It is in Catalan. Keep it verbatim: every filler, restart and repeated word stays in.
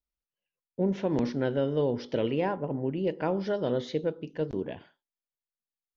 Un famós nedador australià va morir a causa de la seva picadura.